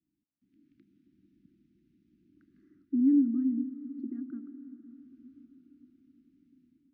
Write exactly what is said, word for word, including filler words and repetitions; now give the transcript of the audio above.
У меня нормально. У тебя как?